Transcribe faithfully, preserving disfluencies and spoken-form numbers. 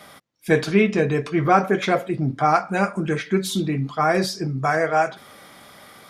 Vertreter der privatwirtschaftlichen Partner unterstützen den Preis im Beirat.